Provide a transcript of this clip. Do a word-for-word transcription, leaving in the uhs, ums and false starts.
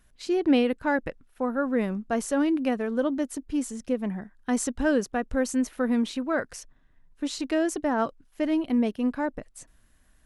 She had made a carpet for her room by sewing together little bits of pieces given her, I suppose, by persons for whom she works, for she goes about fitting and making carpets.